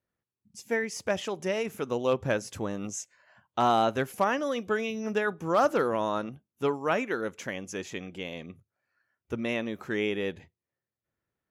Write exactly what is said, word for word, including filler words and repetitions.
It's a very special day for the Lopez twins. Uh, they're finally bringing their brother on, the writer of Transition Game, the man who created